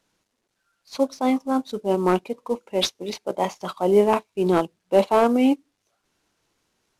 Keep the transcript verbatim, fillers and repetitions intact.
صبح زنگ زدم سوپرمارکت، گفت پرسپولیس با دست خالی رفت فینال. بفرمایین.